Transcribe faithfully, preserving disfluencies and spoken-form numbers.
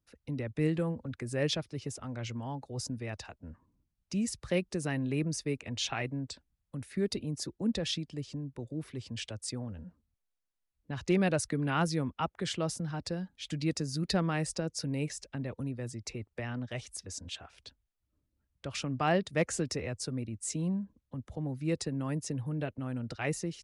in der Bildung und gesellschaftliches Engagement großen Wert hatten. Dies prägte seinen Lebensweg entscheidend und führte ihn zu unterschiedlichen beruflichen Stationen. Nachdem er das Gymnasium abgeschlossen hatte, studierte Sutermeister zunächst an der Universität Bern Rechtswissenschaft. Doch schon bald wechselte er zur Medizin und promovierte neunzehnhundertneununddreißig